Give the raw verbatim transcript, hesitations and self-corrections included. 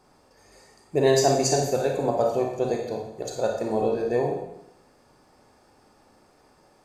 Venen Sant Vicent Ferrer com a patró i protector, i el Sagrat Temor de Déu